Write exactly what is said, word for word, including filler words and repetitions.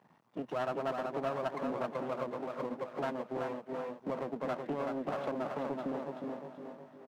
y que ahora con la apertura de las convocatorias de los planes de recuperación, transformación